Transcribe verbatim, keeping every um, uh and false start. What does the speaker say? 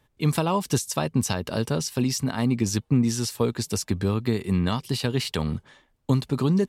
Im Verlauf des zweiten Zeitalters verließen einige Sippen dieses Volkes das Gebirge in nördlicher Richtung und begründeten